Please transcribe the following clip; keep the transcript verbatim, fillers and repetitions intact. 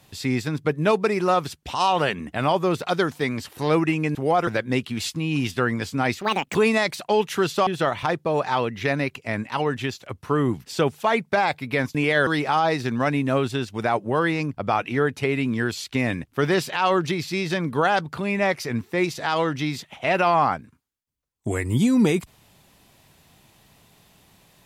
seasons, but nobody loves pollen and all those other things floating in water that make you sneeze during this nice weather. Kleenex Ultra Soft are hypoallergenic and allergist approved. So fight back against the airy eyes and runny noses without worrying about irritating your skin. For this allergy season, grab Kleenex and face allergies head on. When you make